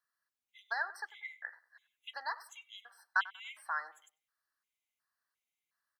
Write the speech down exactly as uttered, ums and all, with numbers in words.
Hello to the bird. The next is science.